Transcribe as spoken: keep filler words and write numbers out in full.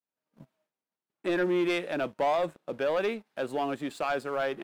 intermediate and above ability, as long as you size it right